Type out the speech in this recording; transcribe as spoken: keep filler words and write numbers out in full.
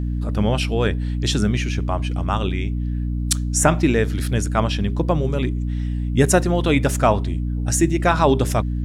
אתה ממש רואה, יש איזה מישהו שפעם אמר לי, שמתי לב לפני איזה כמה שנים, כל פעם הוא אומר לי, יצאתי מאוטו, היא דפקה אותי, עשיתי ככה, הוא דפק.